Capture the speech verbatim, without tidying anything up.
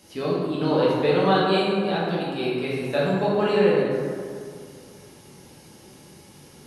Y no, espero más bien, Anthony, que, que si estás un poco libre